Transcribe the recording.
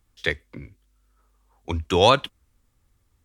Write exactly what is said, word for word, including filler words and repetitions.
steckten. Und dort